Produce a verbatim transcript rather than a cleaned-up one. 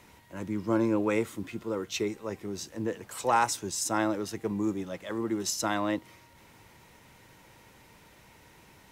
and I'd be running away from people that were chasing. Like it was, and the class was silent. It was like a movie. Like everybody was silent.